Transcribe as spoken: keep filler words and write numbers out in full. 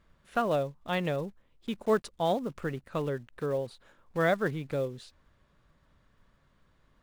fellow I know. He courts all the pretty colored girls wherever he goes.